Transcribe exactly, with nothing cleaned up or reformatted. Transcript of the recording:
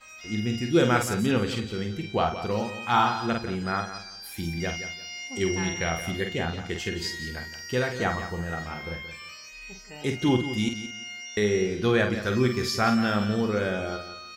Il ventidue marzo del millenovecentoventiquattro ha la prima figlia e unica figlia che hanno, che è Celestina, che la chiama come la madre. Okay. E tutti, eh, dove abita lui, che San Moore